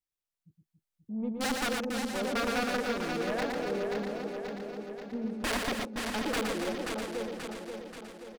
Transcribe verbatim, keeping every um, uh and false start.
Mi placer